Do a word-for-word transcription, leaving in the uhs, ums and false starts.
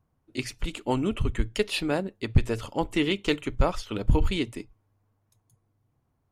Explique en outre que Ketchman est peut-être enterré quelque part sur la propriété.